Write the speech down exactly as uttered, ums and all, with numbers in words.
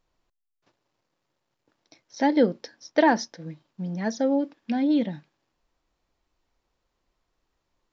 Салют, здравствуй, меня зовут Наира.